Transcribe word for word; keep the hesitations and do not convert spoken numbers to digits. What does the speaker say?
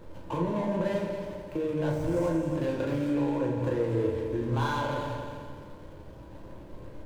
con un hombre que nació entre el río, entre el mar,